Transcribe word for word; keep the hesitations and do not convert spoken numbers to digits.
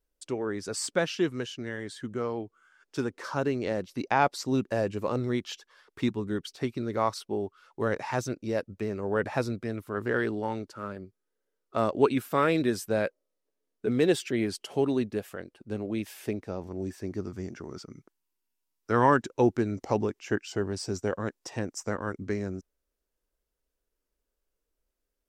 stories, especially of missionaries who go to the cutting edge, the absolute edge of unreached people groups, taking the gospel where it hasn't yet been, or where it hasn't been for a very long time. Uh, what you find is that the ministry is totally different than we think of when we think of evangelism. There aren't open public church services. There aren't tents. There aren't bands.